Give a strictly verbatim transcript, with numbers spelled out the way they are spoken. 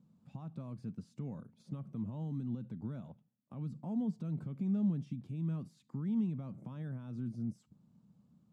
hot dogs at the store, snuck them home, and lit the grill. I was almost done cooking them when she came out screaming about fire hazards and